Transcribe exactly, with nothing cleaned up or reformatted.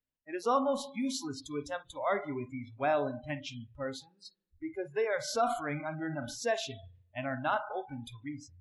It is almost useless to attempt to argue with these well-intentioned persons, because they are suffering under an obsession and are not open to reason.